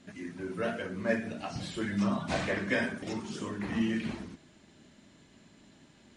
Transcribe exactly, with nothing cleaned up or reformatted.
Il devrait permettre absolument à quelqu'un pour sortir